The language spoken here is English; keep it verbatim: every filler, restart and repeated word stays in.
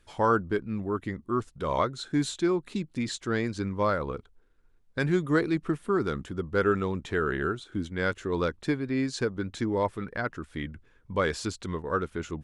hard-bitten working earth dogs who still keep these strains inviolate, and who greatly prefer them to the better-known terriers whose natural activities have been too often atrophied by a system of artificial